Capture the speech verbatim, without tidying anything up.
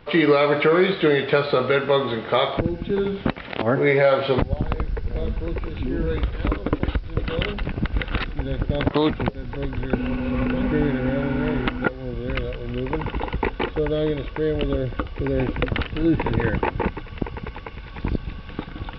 G Laboratories doing a test on bed bugs and cockroaches. Mark? We have some live cockroaches here right now. See that cockroach and bed bugs are screaming around there. That one over there, that one moving. So now I'm going to spray them with our, with our solution here.